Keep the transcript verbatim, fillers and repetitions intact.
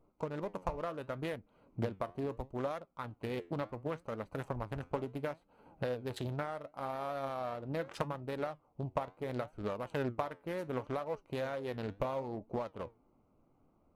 con el voto favorable también del Partido Popular ante una propuesta de las tres formaciones políticas, eh, designar a Nelson Mandela un parque en la ciudad. Va a ser el Parque de los Lagos que hay en el Pau cuatro.